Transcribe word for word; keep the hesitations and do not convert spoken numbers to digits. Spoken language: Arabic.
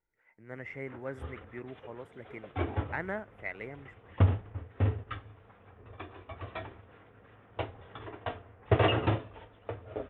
ان انا شايل وزن كبير وخلاص، لكن انا فعليا مش ماشي.